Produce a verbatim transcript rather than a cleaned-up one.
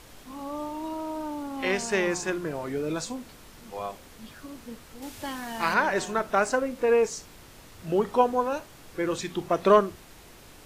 Oh. Ese es el meollo del asunto. Wow. Hijos de puta. Ajá, es una tasa de interés muy cómoda, pero si tu patrón